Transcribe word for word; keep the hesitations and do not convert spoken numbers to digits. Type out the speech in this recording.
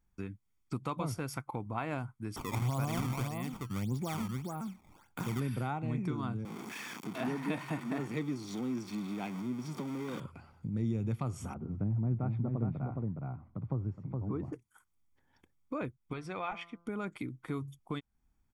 Tu topa Bom, ser essa cobaia desse farinha experiência? Vamos lá, vamos lá. Vou lembrar, né? Muito massa. Minhas revisões de, de animes estão meio, meio defasadas, né? Mas acho que dá, dá, dá pra lembrar. Dá pra fazer sim. Dá pra fazer. Pois, pois, pois eu acho que pelo que, que eu conheço